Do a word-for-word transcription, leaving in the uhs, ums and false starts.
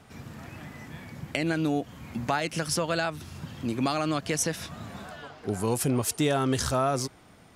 אין לנו בית לחזור אליו, נגמר לנו הכסף. ובאופן מפתיע המחאה